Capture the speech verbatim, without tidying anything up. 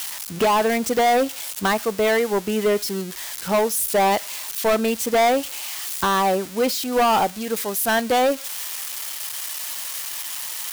gathering today. Michael Berry will be there to host that for me today. I wish you all a beautiful Sunday.